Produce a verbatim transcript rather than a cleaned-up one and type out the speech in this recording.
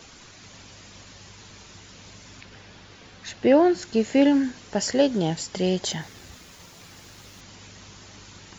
шпионский фильм последняя встреча